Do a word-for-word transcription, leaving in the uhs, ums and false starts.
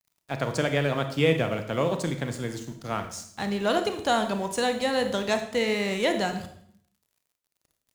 אתה רוצה להגיע לרמת ידע, אבל אתה לא רוצה להיכנס לאיזשהו טרנס. אני לא יודעת אם אתה גם רוצה להגיע לדרגת ידע.